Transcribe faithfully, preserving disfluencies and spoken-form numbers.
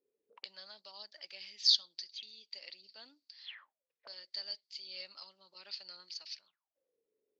إن أنا باقعد أجهّز شنطتي تقريبًا في تلات أيام أول ما باعرف إن أنا مسافرة.